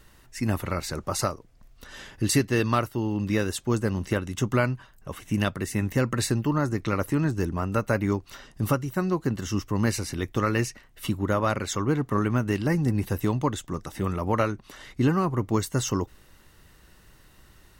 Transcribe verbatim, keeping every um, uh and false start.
sin aferrarse al pasado. El siete de marzo, un día después de anunciar dicho plan, la oficina presidencial presentó unas declaraciones del mandatario enfatizando que entre sus promesas electorales figuraba resolver el problema de la indemnización por explotación laboral, y la nueva propuesta solo